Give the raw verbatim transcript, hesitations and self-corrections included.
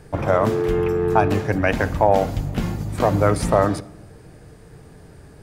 And you can make a call from those phones.